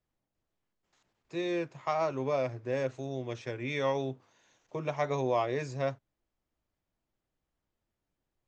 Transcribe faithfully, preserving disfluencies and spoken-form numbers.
ت- تحقق له بقى أهدافه، مشاريعه، كل حاجة هو عايزها.